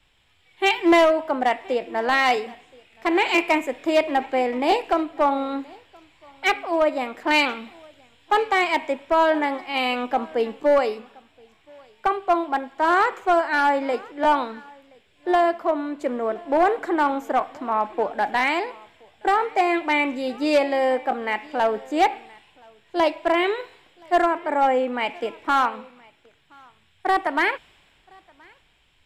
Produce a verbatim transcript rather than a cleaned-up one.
hãy nâu cầm rạch tiệp là lại khả năng ai càng sự thiệt là về nế công pong áp ua dạng khlang con tay atipol nâng an cầm bình bùi công pong bắn tót phơ ai lịch lòng lơ khung chùm nuột bốn khăn nông sọc mò bộ đỏ đán prom tang bàn dì dì lơ cầm nạt lầu chiết lệch pram rọt rồi mẹ tiệt phong ra tà bác